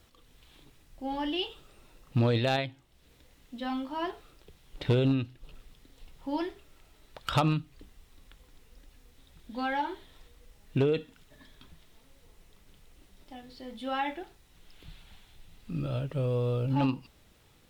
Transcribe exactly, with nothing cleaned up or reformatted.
কুঁৱলী মইলাই জংঘল ধুন ফুল খাম গৰম লুট তাৰপিছত জোৱাৰটো আৰু